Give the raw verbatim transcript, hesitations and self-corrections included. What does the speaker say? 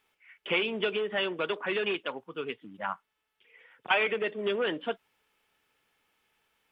개인적인 사용과도 관련이 있다고 보도했습니다. 바이든 대통령은 첫